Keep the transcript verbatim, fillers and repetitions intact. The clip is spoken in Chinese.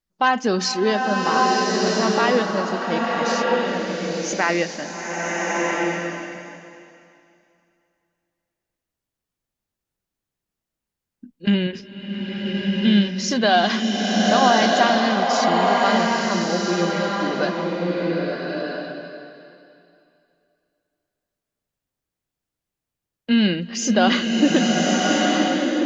八九十月份吧，好像八月份就可以开始，七八月份。嗯嗯，是的，然后我还加了那种群，就帮你看模糊有没有毒的。嗯，是的。